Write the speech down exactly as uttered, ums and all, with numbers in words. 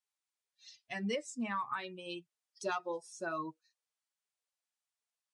And this now I made double, so